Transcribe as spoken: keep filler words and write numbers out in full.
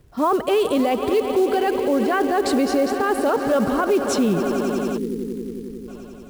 हम एहि इलेक्ट्रिक कुकरक ऊर्जा दक्ष विशेषता सँ प्रभावित छी।